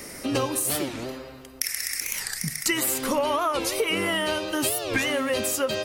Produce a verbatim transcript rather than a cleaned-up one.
No seed. Discord, hear the spirits of